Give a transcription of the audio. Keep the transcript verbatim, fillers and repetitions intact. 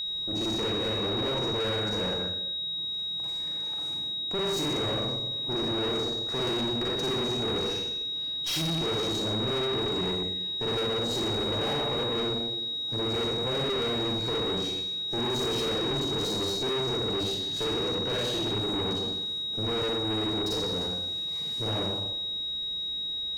which is going to get a lot of wear and tear. Put zero with wood, clean, continuous brush. Cheap brushes are no good here. They don't consume the whole properly and we get very rarely coverage. They also show loose bristles, build the finish, so that the best you can afford. The more really good stuff there. Now,